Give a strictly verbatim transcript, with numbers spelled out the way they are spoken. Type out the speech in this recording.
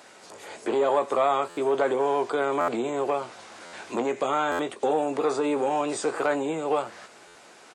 Прерва прах его далекая могила, мне память образа его не сохранила.